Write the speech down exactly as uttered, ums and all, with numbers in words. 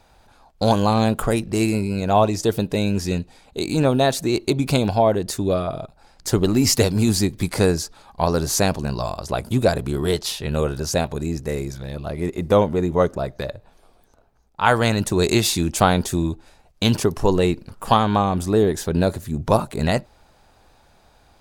online crate digging and all these different things, and it, you know, naturally it became harder to uh to release that music because all of the sampling laws. Like, you got to be rich in order to sample these days, man. Like, it, it don't really work like that. I ran into an issue trying to interpolate Crime Mom's lyrics for Knuck If You Buck, and that